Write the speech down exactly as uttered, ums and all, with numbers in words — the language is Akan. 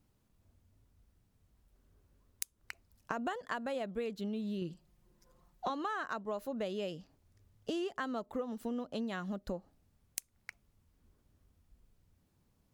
Aban abɛyɛ bridge no yie. Ɔma aborɔfo bɛyɛ. Iyi ama kuromfo no anya ahotɔ.